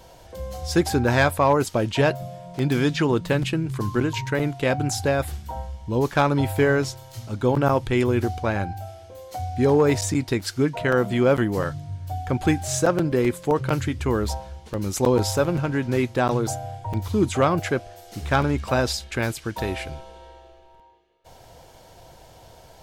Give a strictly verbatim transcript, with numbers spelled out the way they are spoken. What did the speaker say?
Six and a half hours by jet, individual attention from British-trained cabin staff, low economy fares, a go-now, pay-later plan. The O A C takes good care of you everywhere. Complete seven-day, four-country tours from as low as seven hundred eight dollars, includes round-trip economy class transportation.